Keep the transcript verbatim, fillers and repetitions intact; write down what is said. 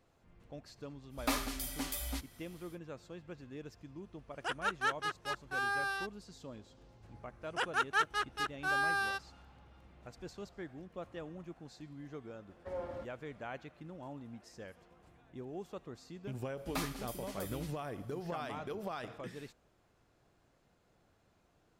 Conquistamos os maiores títulos e temos organizações brasileiras que lutam para que mais jovens possam realizar todos esses sonhos, impactar o planeta e terem ainda mais voz. As pessoas perguntam até onde eu consigo ir jogando, e a verdade é que não há um limite certo. Eu ouço a torcida... Não vai aposentar, papai, não vai, não vai, não vai. Fazer...